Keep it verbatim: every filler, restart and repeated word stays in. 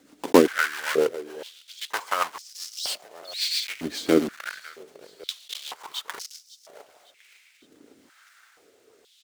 quite how you want it. I found seventy-seven.